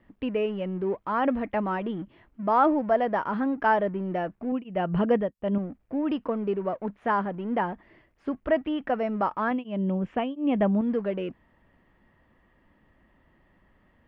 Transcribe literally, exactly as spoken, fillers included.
ಹುಟ್ಟಿದೆ ಎಂದು ಆರ್ಭಟ ಮಾಡಿ ಬಾಹುಬಲದ ಅಹಂಕಾರದಿಂದ ಕೂಡಿದ ಭಗದತ್ತನು ಕೂಡಿಕೊಂಡಿರುವ ಉತ್ಸಾಹದಿಂದ ಸುಪ್ರತೀಕವೆಂಬ ಆನೆಯನ್ನು ಸೈನ್ಯದ ಮುಂದುಗಡೆ